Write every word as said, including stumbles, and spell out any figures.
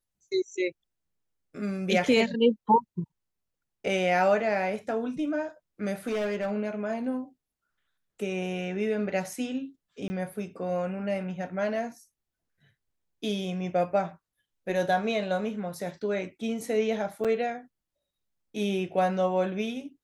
Sí, sí. Mm, Es que es Viajé. re poco. Eh, ahora, esta última, me fui a ver a un hermano que vive en Brasil y me fui con una de mis hermanas y mi papá. Pero también lo mismo, o sea, estuve quince días afuera y cuando volví